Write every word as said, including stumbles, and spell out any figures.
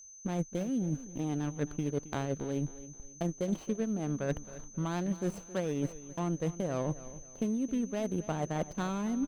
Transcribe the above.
My things, Anna repeated idly, and then she remembered Minos's phrase on the hill, "Can you be ready by that time?"